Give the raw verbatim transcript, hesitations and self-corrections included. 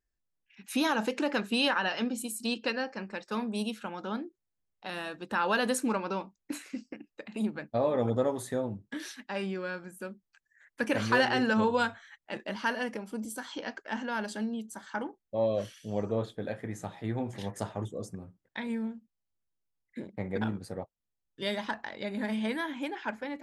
في على فكرة كان في على ام بي سي ثري كده كان كرتون بيجي في رمضان، آه، بتاع ولد اسمه رمضان تقريبا. اه، رمضان ابو صيام. ايوه بالظبط. فاكر كان بيقعد الحلقة اللي هو يفطر. ال- الحلقة اللي كان المفروض يصحي أك- اهله علشان يتسحروا. اه، ومرضاش في الاخر يصحيهم فما تصحروش اصلا. ايوه. كان جميل لا، بصراحه. يعني ح... يعني هنا هنا حرفيا